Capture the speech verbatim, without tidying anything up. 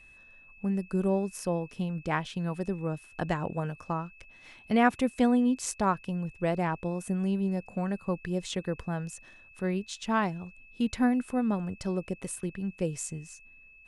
when the good old soul came dashing over the roof about one o'clock, and after filling each stocking with red apples and leaving a cornucopia of sugar plums for each child, he turned for a moment to look at the sleeping faces,